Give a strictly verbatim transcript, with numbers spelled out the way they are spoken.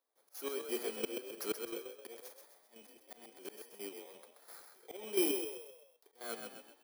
So it didn't move to into any position you want. Only um,